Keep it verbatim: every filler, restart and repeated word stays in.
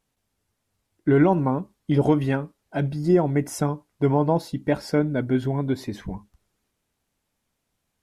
Le lendemain, il revient, habillé en médecin, demandant si personne n'a besoin de ses soins.